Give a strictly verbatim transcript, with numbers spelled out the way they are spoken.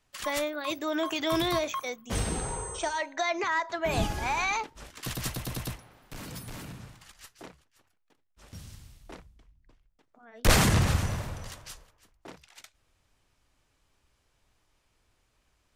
अरे भाई दोनों के दोनों रश कर दिए। शॉटगन हाथ में है। भाई